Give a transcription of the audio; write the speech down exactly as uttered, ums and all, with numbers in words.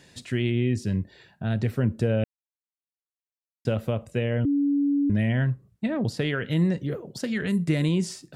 trees and uh, different uh, stuff up there and there. Yeah, we'll say you're in. You're, we'll say you're in Denny's